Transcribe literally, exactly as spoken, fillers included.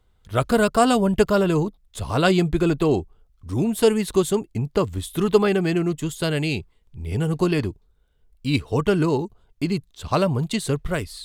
రకరకాల వంటకాలలో చాలా ఎంపికలతో రూమ్ సర్వీస్ కోసం ఇంత విస్తృతమైన మెనూను చూస్తానని నేను అనుకోలేదు. ఈ హోటల్లో ఇది చాలా మంచి సర్ప్రైజ్!